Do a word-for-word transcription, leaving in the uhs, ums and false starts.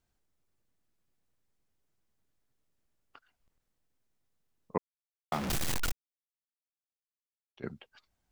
Stimmt.